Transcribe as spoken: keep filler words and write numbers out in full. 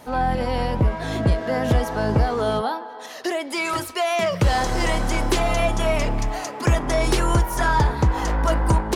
человеком, не бежать по головам. Ради успеха, ради денег продаются, покупаются.